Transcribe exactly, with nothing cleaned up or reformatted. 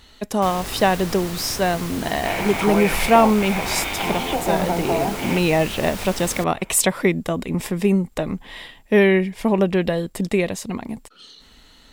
Jag tar fjärde dosen eh, lite längre fram i höst för att, eh, det är mer, för att jag ska vara extra skyddad inför vintern. Hur förhåller du dig till det resonemanget?